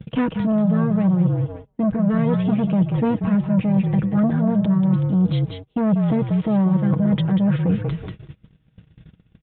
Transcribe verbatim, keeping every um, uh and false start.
Cabs were well ridden, and provided he could get three passengers at one hundred dollars each, he would set sail without much other freight.